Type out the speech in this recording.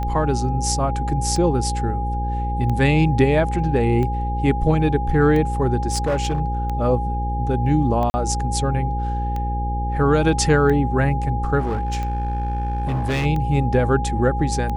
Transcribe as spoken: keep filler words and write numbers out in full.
partisans sought to conceal this truth. In vain, day after day, he appointed a period for the discussion of the new laws concerning hereditary rank and privilege. In vain, he endeavored to represent